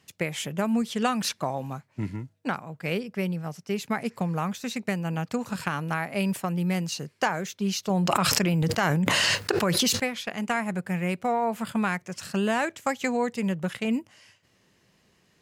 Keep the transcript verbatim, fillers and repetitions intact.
persen. Dan moet je langskomen. Mm-hmm. Nou, oké, okay, ik weet niet wat het is, maar ik kom langs. Dus ik ben daar naartoe gegaan naar een van die mensen thuis. Die stond achter in de tuin de potjes persen. En daar heb ik een repo over gemaakt. Het geluid wat je hoort in het begin,